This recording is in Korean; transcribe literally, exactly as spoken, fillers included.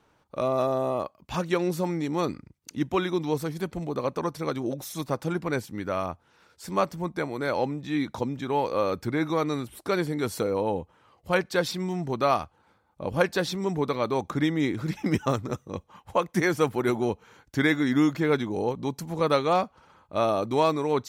아, 박영섭님은 입 벌리고 누워서 휴대폰 보다가 떨어뜨려가지고 옥수수 다 털릴 뻔했습니다. 스마트폰 때문에 엄지, 검지로 어, 드래그하는 습관이 생겼어요. 활자 신문보다 어, 활자 신문 보다가도 그림이 흐리면 확대해서 보려고 드래그 이렇게 해가지고 노트북 하다가 아, 노안으로